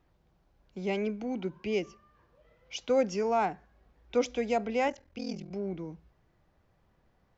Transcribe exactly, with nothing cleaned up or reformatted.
я не буду петь. Что дела? То что я блядь, пить буду.